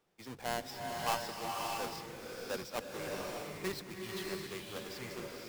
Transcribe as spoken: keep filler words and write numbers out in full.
Season pass, possibly, because that is updated basically each and every day throughout the season.